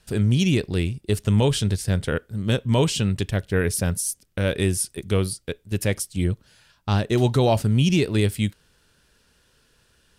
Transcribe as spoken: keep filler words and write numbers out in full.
immediately if the motion detector motion detector is sensed uh, is it goes it detects you. Uh, it will go off immediately if you